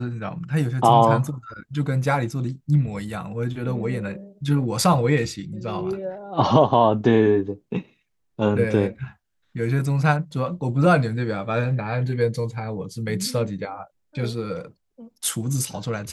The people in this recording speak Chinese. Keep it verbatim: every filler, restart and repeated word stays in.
你知道吗？他有些中餐做哦的就跟家里做的一模一样，我就觉得我也能，就是我上我也行，你知道吧？哦，对对对，嗯对，对，有些中餐主要我不知道你们这边啊，反正南岸这边中餐我是没吃到几家，就是厨子炒出来